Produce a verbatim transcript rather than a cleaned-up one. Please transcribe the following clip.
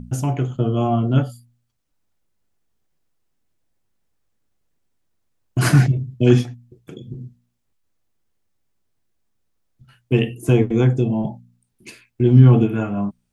cent quatre-vingt-neuf. Oui, oui, c'est exactement le mur de Berlin.